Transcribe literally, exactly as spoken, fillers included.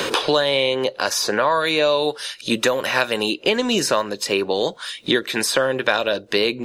playing a scenario, you don't have any enemies on the table, you're concerned about a big